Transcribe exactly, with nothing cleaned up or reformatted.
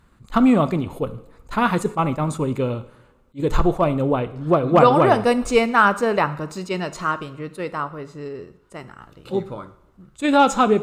他没有要跟你混，他还是把你当做一个一个他不欢迎的外外外容忍跟接纳这两个之间的差别，你觉得最大会是在哪里？ Key point 最大的差别